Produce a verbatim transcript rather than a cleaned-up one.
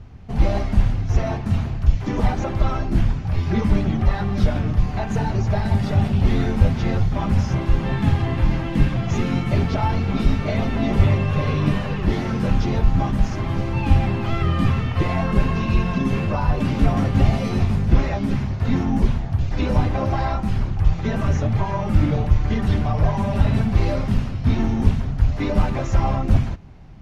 Get set to have some fun. We'll bring you action and satisfaction. Hear the chipmunks. C H I P M U N K. Hear the chipmunks. Guaranteed to brighten your day. When you feel like a laugh, give us a call. We'll give you a roll. And if you feel like a song,